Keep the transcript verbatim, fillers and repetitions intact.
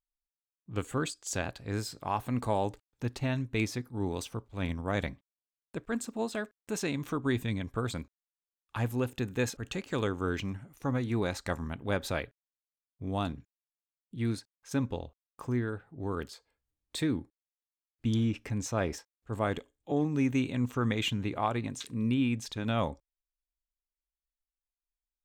The first set is often called the ten Basic Rules for Plain Writing. The principles are the same for briefing in person. I've lifted this particular version from a U S government website. one. Use simple, clear words. two. Be concise. Provide only the information the audience needs to know.